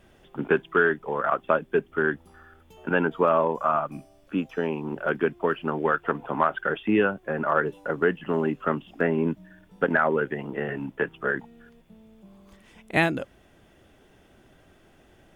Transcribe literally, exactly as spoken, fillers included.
in Pittsburgh or outside Pittsburgh. And then as well, um, featuring a good portion of work from Tomas Garcia, an artist originally from Spain, but now living in Pittsburgh. And